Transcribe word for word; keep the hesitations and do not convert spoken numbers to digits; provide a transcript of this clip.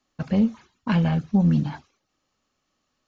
papel a la albúmina.